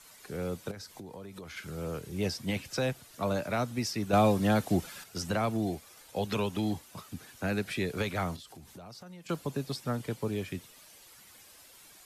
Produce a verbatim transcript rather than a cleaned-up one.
k tresku Origoš jesť nechce, ale rád by si dal nejakú zdravú odrodu, najlepšie vegánsku. Dá sa niečo po tejto stránke poriešiť?